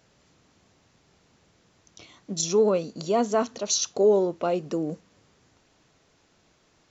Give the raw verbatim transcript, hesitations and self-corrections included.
джой я завтра в школу пойду